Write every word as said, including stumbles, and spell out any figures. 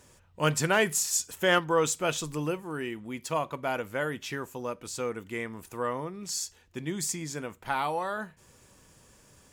On tonight's Fan Bros special delivery, we talk about a very cheerful episode of Game of Thrones, the new season of Power,